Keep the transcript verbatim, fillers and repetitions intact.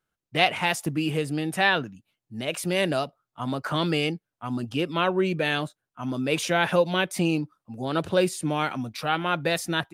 That has to be his mentality. Next man up. I'm going to come in. I'm going to get my rebounds. I'm going to make sure I help my team. I'm going to play smart. I'm going to try my best not to